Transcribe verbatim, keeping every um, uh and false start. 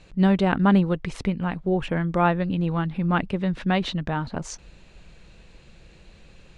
No doubt money would be spent like water in bribing anyone who might give information about us.